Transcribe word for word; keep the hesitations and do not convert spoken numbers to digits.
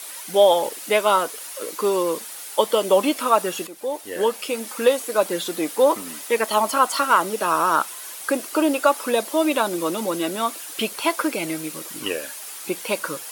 뭐 내가 그 어떤 놀이터가 될 수도 있고 예. 워킹 플레이스가 될 수도 있고 음. 그러니까 자동차가 차가 아니다. 그, 그러니까 플랫폼이라는 거는 뭐냐면 빅테크 개념이거든요. 예. 빅테크.